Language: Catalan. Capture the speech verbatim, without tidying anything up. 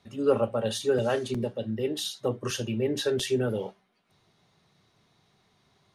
Operatiu de reparació de danys independents del procediment sancionador.